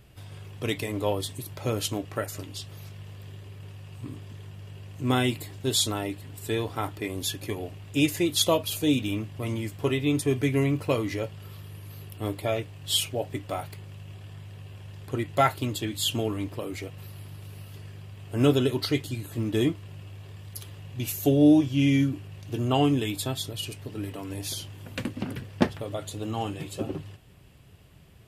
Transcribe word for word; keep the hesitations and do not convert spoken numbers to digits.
But again, guys, it's personal preference. Make the snake feel happy and secure. If it stops feeding when you've put it into a bigger enclosure, okay, swap it back. Put it back into its smaller enclosure. Another little trick you can do, before you, the nine litre, so let's just put the lid on this. Let's go back to the nine litre.